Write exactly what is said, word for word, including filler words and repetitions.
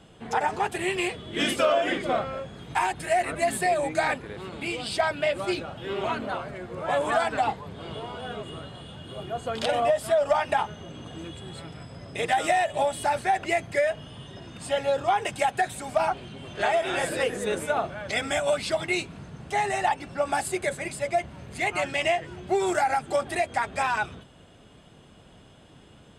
La rencontre nini historique entre R D C et Ouganda, ni jamais vu. Au Rwanda. R D C Rwanda. Et d'ailleurs, on savait bien que c'est le Rwanda qui attaque souvent la R D C. C'est ça. Et mais aujourd'hui, quelle est la diplomatie que Félix Tshisekedi vient de mener pour rencontrer Kagame?